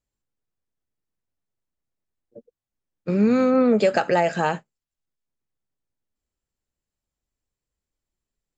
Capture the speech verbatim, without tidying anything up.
อืมเกี่ยวกับอะไรคะ